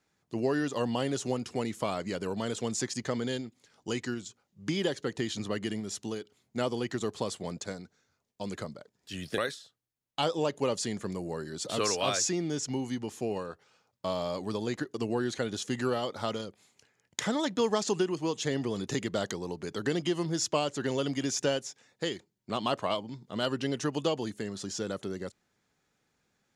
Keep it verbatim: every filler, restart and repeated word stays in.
The Warriors are minus one twenty-five. Yeah, they were minus one sixty coming in. Lakers beat expectations by getting the split. Now the Lakers are plus one ten on the comeback. Do you think? Price? I like what I've seen from the Warriors. So I've, do I. I've seen this movie before uh, where the Lakers, the Warriors kind of just figure out how to, kind of like Bill Russell did with Wilt Chamberlain, to take it back a little bit. They're going to give him his spots. They're going to let him get his stats. Hey, not my problem. I'm averaging a triple-double, he famously said after they got